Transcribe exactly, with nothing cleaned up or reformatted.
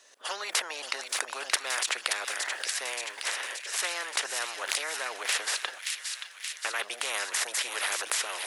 Only to me did the good master gather, saying, Say unto them whate'er thou wishest. And I began, since he would have it so.